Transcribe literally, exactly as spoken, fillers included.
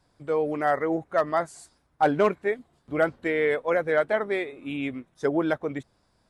una rebusca más al norte durante horas de la tarde y según las condiciones